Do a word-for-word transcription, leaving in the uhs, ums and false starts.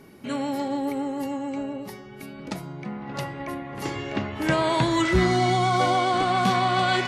怒柔弱